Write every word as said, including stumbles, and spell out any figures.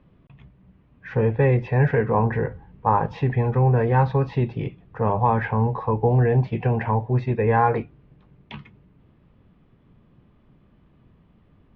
水肺潜水装置把气瓶中的压缩气体转化成可供人体正常呼吸的压力。